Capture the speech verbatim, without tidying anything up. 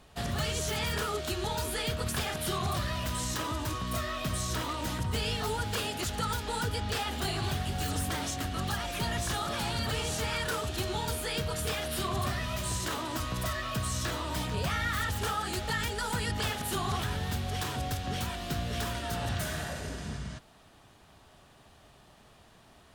Выше руки, музыку к сердцу. Ты увидишь, кто будет первым, и ты узнаешь, как бывает хорошо. Выше руки, музыку к сердцу. Я открою тайную дверцу.